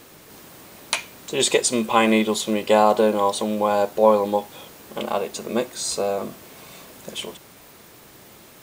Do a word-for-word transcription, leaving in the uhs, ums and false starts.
So just get some pine needles from your garden or somewhere, boil them up and add it to the mix. Um,